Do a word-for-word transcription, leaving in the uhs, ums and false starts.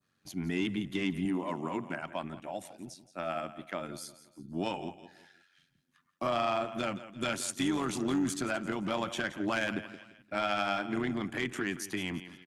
maybe gave you a roadmap on the Dolphins uh, because, whoa. Uh, the, the Steelers lose to that Bill Belichick-led uh, New England Patriots team.